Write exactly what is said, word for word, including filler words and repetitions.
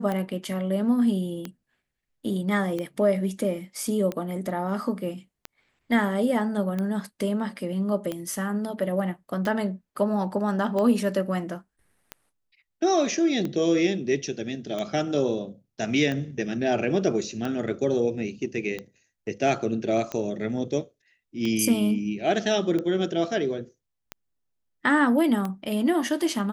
para que charlemos y, y nada, y después, viste, sigo con el trabajo que, nada, ahí ando con unos temas que vengo pensando, pero bueno, contame cómo, cómo andás vos y yo te cuento. No, yo bien, todo bien. De hecho, también trabajando también de manera remota, porque si mal no recuerdo, vos me dijiste que estabas con un trabajo remoto Sí. y ahora estaba por ponerme a trabajar igual. Ah, bueno, eh, no, yo te llamaba